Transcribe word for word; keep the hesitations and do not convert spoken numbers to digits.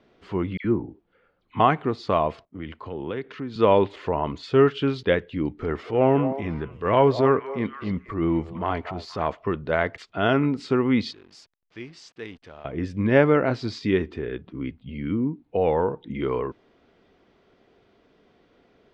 For you, Microsoft will collect results from searches that you perform in the browser and improve Microsoft products and services. This data is never associated with you or your